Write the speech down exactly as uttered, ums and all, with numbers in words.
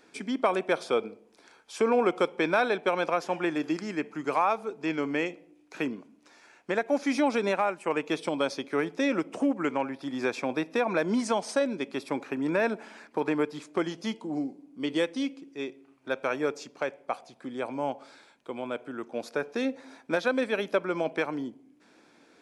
Subies par les personnes. Selon le code pénal, elle permet de rassembler les délits les plus graves dénommés crimes. Mais la confusion générale sur les questions d'insécurité, le trouble dans l'utilisation des termes, la mise en scène des questions criminelles pour des motifs politiques ou médiatiques, et la période s'y prête particulièrement, comme on a pu le constater, n'a jamais véritablement permis